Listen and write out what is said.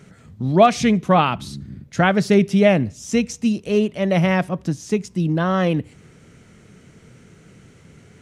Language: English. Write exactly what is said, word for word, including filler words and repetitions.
Rushing props. Travis Etienne, sixty-eight and a half up to sixty-nine.